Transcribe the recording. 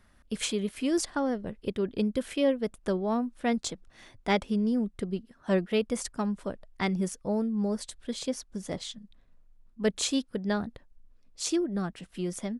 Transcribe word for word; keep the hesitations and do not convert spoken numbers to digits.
If she refused, however, it would interfere with the warm friendship that he knew to be her greatest comfort and his own most precious possession. But she could not. She would not refuse him.